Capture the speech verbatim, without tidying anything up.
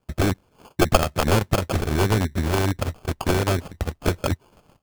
para pagar, para que se llegue y para que pueda